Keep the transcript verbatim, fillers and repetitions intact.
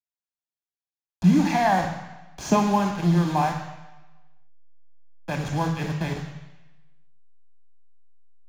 Do you have someone in your life that is worth imitating?